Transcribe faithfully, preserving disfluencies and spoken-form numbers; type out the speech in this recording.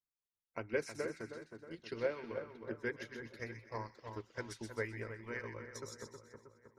Unless noted, each railroad eventually became part of the Pennsylvania Railroad system.